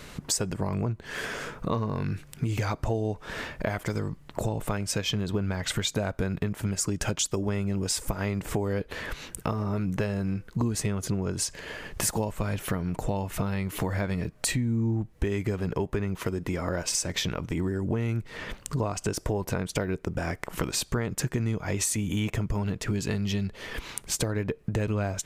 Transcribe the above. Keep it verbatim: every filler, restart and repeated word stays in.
said the wrong one. Um, you got pole after the qualifying session is when Max Verstappen infamously touched the wing and was fined for it. Um, then Lewis Hamilton was disqualified from qualifying for having a too big of an opening for the D R S section of the rear wing. Lost his pole time, started at the back for the sprint, took a new I C E component to his engine, started dead last